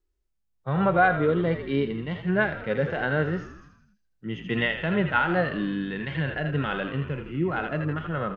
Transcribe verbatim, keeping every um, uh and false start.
هم بقى بيقول لك ايه، ان احنا كداتا اناليست مش بنعتمد على ال- ان احنا نقدم على الانترفيو على قد ما احنا ما